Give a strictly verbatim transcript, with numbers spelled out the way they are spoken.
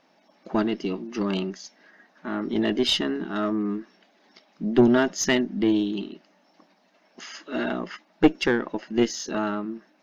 quantity of drawings. Um, in addition, um, do not send the uh, picture of this um,